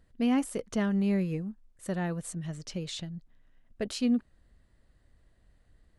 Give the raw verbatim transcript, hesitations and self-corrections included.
"May I sit down near you?" said I with some hesitation. But she